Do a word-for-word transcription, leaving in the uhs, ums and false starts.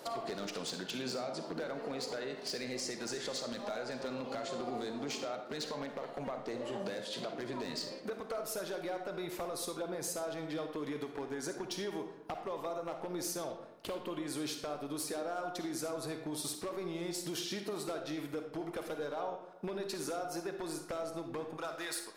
porque não estão sendo utilizados e poderão com isso daí serem receitas extra-orçamentárias entrando no caixa do governo do Estado, principalmente para combatermos o déficit da Previdência. O deputado Sérgio Aguiar também fala sobre a mensagem de autoria do Poder Executivo aprovada na comissão, que autoriza o Estado do Ceará a utilizar os recursos provenientes dos títulos da dívida pública federal monetizados e depositados no Banco Bradesco.